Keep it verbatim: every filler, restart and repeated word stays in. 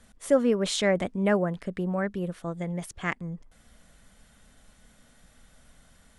Sylvia was sure that no one could be more beautiful than Miss Patton.